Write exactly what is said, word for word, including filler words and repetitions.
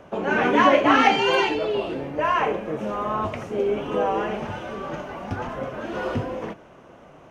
Dai, dai, dai! Dai! No, sì, dai.